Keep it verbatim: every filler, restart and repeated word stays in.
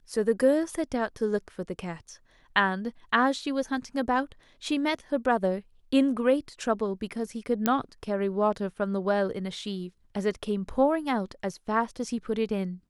So the girl set out to look for the cat, and, as she was hunting about, she met her brother, in great trouble because he could not carry water from the well in a sheaf, as it came pouring out as fast as he put it in.